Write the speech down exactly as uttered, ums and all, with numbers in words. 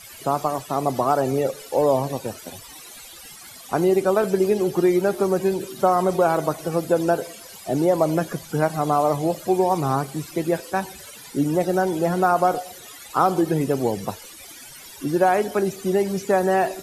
Dağıstan'da bağır emi oğlağa satıyorlar. Amerikalılar bilgin Ukrayna kömötün dağını bağır baktı hocamlar emiye manna kıttılar hanavar huok buluğam hakiske diyekta. İnnekenen ne hanavar an duydu hide bu olba. İsrail Palestina yüz sene